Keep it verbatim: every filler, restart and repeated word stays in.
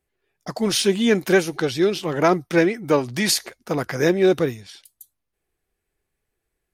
Aconseguí en tres ocasions el Gran Premi del Disc de l'Acadèmia de París.